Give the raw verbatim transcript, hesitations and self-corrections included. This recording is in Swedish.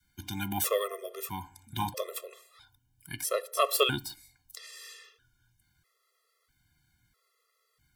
Utan det är bara frågan om var vi får datan ifrån. Exakt. Absolut.